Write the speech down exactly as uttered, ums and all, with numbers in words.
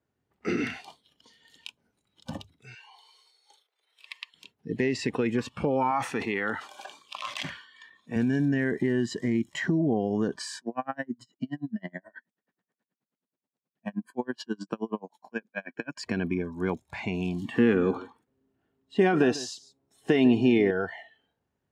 they basically just pull off of here. And then there is a tool that slides in there and forces the little clip back. That's going to be a real pain too. So you have this thing here